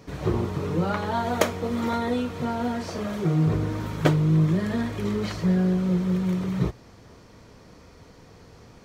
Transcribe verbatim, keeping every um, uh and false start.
Tuwa pa may pasalo na isaw.